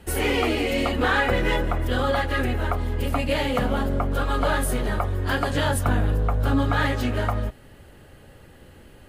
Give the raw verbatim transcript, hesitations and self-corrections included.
See my rhythm flow like a river. If you get your back, come on, go and sit down. I go just para, come on my jigger.